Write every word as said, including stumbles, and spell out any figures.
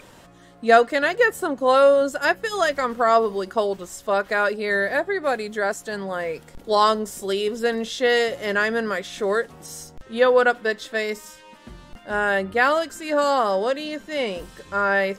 Yo, can I get some clothes? I feel like I'm probably cold as fuck out here. Everybody dressed in like long sleeves and shit, and I'm in my shorts. Yo, what up, bitch face? Uh, Galaxy Hall, what do you think? I